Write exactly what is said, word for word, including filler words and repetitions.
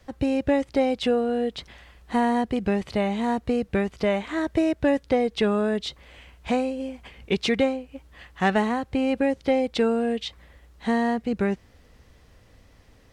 Happy birthday, George. Happy birthday, happy birthday, happy birthday, George. Hey, it's your day. Have a happy birthday, George. Happy birthday.